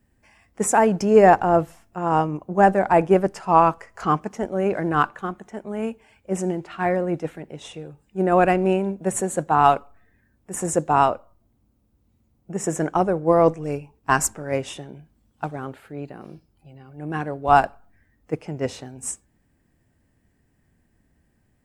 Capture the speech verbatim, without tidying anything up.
This idea of um, whether I give a talk competently or not competently is an entirely different issue. You know what I mean? This is about, this is about, this is an otherworldly aspiration around freedom, you know, no matter what the conditions.